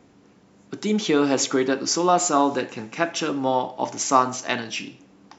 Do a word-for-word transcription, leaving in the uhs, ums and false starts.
A team here has created a solar cell that can capture more of the sun's energy